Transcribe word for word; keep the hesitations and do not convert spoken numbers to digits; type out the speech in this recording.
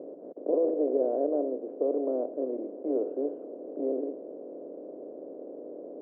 Πρόκειται για ένα μυθιστόρημα ενηλικίωσης.